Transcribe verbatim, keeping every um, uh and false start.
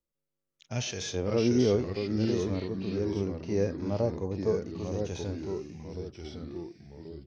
Ashes oro bideoi berriz margotu beharko lekie marrak hobeto ikus daitezen.